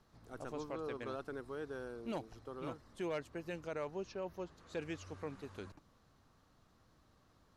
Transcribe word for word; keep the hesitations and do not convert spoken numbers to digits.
Ați avut vreodată nevoie de nu, ajutorul lor? Nu, știu alți prieteni care au avut și au fost serviți cu promptitudine.